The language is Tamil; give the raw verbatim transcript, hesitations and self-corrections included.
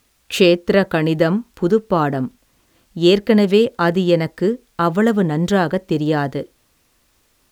க்ஷேத்திர கணிதம் புதுப்பாடம் ஏற்கனவே அது எனக்கு அவ்வளவு நன்றாகத் தெரியாது.